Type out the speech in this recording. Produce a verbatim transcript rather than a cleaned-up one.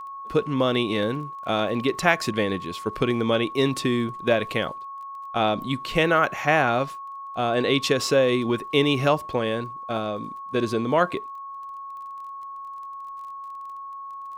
putting money in uh, and get tax advantages for putting the money into that account. Um, you cannot have uh, an H S A with any health plan um, that is in the market.